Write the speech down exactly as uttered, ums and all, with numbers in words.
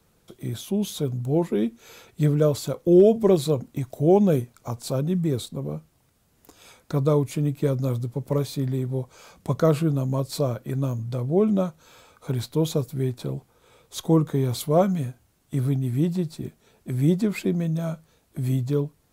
Иисус, Сын Божий, являлся образом, иконой Отца Небесного. Когда ученики однажды попросили Его: «Покажи нам Отца, и нам довольно», Христос ответил: «Сколько я с вами, и вы не видите, видевший Меня видел